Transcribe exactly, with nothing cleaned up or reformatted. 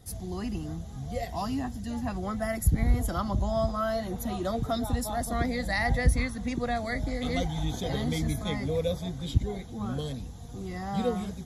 exploiting. Yes. All you have to do is have one bad experience, and I'm gonna go online and tell you, don't come to this restaurant. Here's the address. Here's the people that work here. Here. Like you just said, that made me think. Like, you know what else is destroyed? What? Money. Yeah. You don't have to